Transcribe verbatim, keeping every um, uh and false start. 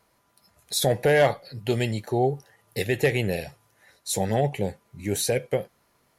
Son père, Domenico, est vétérinaire, son oncle, Giuseppe.